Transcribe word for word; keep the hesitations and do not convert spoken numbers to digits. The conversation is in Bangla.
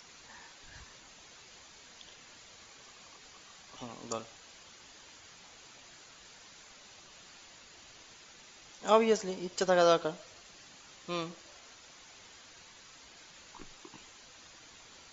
হুম বল। অবভিয়াসলি ইচ্ছা থাকা দরকার। হুম